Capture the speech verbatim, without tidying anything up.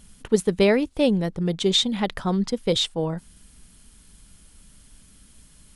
It was the very thing that the magician had come to fish for.